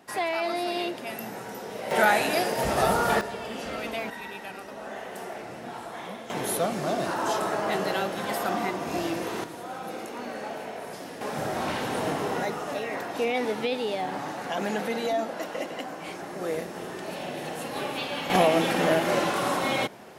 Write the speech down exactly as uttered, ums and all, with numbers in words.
Sailing. Dry it. Over there if you need another one. Thank you so much. And then I'll give you some hand cream. Right there. You're in the video. I'm in the video? Where? Oh, okay.